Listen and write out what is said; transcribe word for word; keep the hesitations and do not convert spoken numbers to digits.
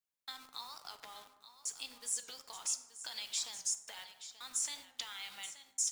I'm all about invisible cost connections that transcend time and